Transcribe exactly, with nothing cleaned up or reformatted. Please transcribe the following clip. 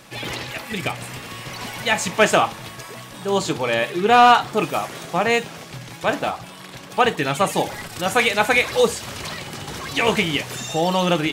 いや、無理か。いや、失敗したわ。どうしよう、これ。裏、取るか。バレ、バレたバレてなさそう。情け、情け、おし。よー、オッケー、いいや。この裏取り。